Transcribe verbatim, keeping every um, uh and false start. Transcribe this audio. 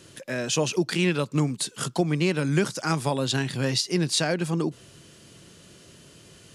uh, zoals Oekraïne dat noemt, gecombineerde luchtaanvallen zijn geweest in het zuiden van de Oekraïne.